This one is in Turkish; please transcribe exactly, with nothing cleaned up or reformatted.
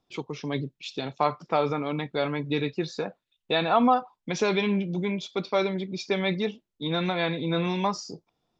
çok hoşuma gitmişti. Yani farklı tarzdan örnek vermek gerekirse. Yani ama mesela benim bugün Spotify'da müzik listeme gir, inanam yani inanılmaz